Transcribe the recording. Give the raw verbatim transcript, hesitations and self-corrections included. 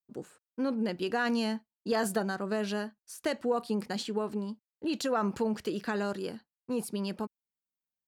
Nudne bieganie, jazda na rowerze, step walking na siłowni. Liczyłam punkty i kalorie. Nic mi nie pomogło.